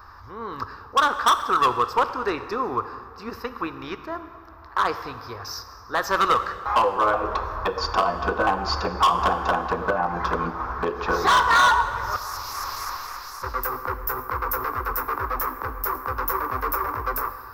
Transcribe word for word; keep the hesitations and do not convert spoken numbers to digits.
Hmm, what are copter robots? What do they do? Do you think we need them? I think yes. Let's have a look. Alright, it's time to dance, ting pong tang tang ting bam ting bitches. Shut up!